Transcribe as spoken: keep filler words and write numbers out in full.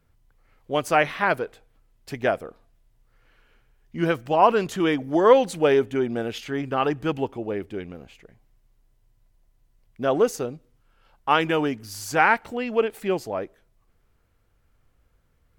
once I have it together. You have bought into a world's way of doing ministry, not a biblical way of doing ministry. Now listen, I know exactly what it feels like